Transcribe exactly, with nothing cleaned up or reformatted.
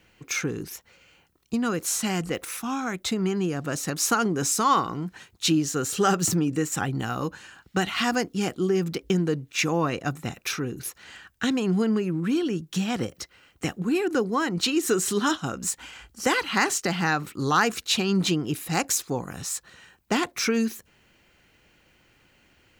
truth. You know, it's sad that far too many of us have sung the song, Jesus loves me, this I know, but haven't yet lived in the joy of that truth. I mean, when we really get it, that we're the one Jesus loves, that has to have life-changing effects for us. That truth